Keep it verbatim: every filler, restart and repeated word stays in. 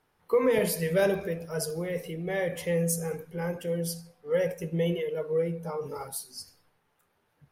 Commerce developed as wealthy merchants and planters erected many elaborate townhouses.